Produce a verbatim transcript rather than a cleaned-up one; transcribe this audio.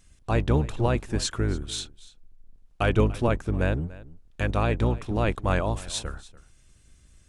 I don't like this cruise. I don't like the men, and I don't like my officer.